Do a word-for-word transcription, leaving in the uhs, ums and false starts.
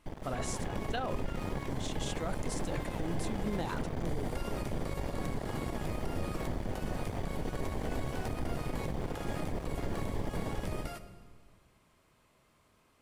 but I stepped out, and she struck the stick into the mat below.